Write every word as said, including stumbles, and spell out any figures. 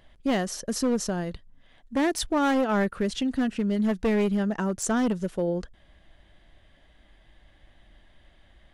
Yes, a suicide. That's why our Christian countrymen have buried him outside of the fold.